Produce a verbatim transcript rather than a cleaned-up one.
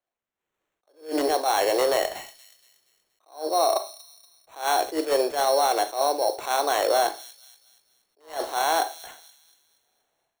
บิณฑบาตกันนี่แหละเขาก็พระที่เป็นเจ้าวาดนะเขาก็บอกพระใหม่ว่าเนี่ยพระ